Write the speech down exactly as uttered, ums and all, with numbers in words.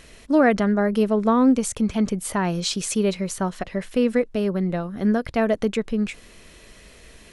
Laura Dunbar gave a long, discontented sigh as she seated herself at her favorite bay window and looked out at the dripping trees.